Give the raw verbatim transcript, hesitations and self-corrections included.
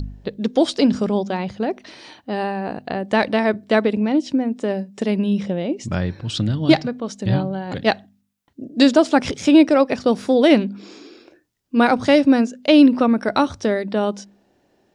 de, de post ingerold eigenlijk. Uh, uh, daar, daar, daar ben ik management uh, trainee geweest. Bij PostNL? Ja, bij PostNL. Ja, uh, okay. ja. Dus dat vlak ging ik er ook echt wel vol in. Maar op een gegeven moment, één, kwam ik erachter dat